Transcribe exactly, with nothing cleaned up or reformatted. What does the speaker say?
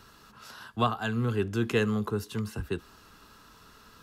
Voir Almur et deux canons costumes, ça fait...